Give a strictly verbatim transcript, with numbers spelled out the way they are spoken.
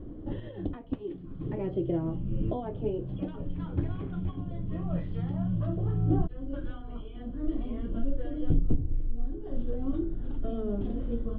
I can't. I gotta take it off. Oh, I can't. Get off, get off, get off the phone and do it, man. No. Put it on the end. One bedroom. Um.